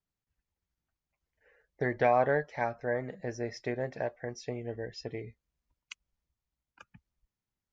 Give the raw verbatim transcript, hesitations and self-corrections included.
Their daughter, Catherine, is a student at Princeton University.